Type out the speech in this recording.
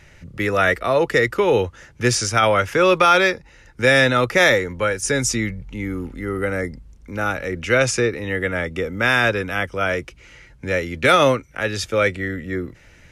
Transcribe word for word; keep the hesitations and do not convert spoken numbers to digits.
be like, oh, okay, cool, this is how I feel about it, then okay. But since you you you're gonna not address it and you're gonna get mad and act like that you don't, I just feel like you you